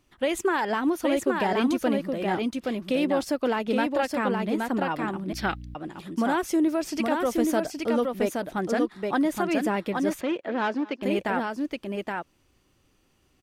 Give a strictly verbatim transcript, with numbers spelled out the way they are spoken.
र यसमा लामो समयको ग्यारेन्टी पनि ग्यारेन्टी पनि केही वर्षको लागि मात्र काम हुने सम्भावना हुन्छ। मोनास युनिभर्सिटीका प्रोफेसर प्रोफेसर भन्छन् अन्य सबै जागिर जस्तै राजनीतिक नेता राजनीतिक नेता